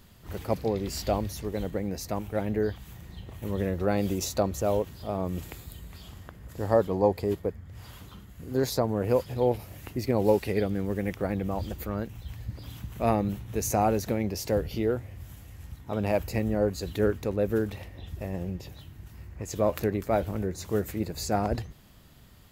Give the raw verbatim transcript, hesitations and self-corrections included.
a couple of these stumps. We're going to bring the stump grinder and we're going to grind these stumps out. Um, they're hard to locate, but they're somewhere. He'll, he'll, he's going to locate them and we're going to grind them out in the front. Um, the sod is going to start here. I'm going to have ten yards of dirt delivered, and it's about thirty-five hundred square feet of sod.